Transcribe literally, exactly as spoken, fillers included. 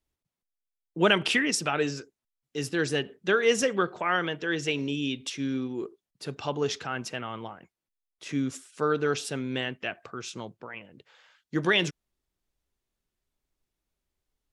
what I'm curious about is, is there's a, there is a requirement, there is a need to, to publish content online to further cement that personal brand. Your brand's